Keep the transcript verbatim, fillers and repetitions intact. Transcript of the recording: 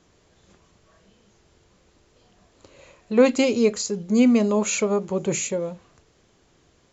люди икс дни минувшего будущего